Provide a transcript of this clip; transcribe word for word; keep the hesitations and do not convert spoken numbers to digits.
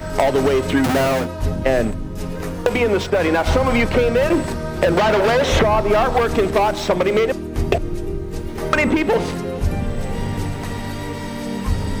all the way through now, and we'll be in the study. Now, some of you came in and right away saw the artwork and thought somebody made it. How many people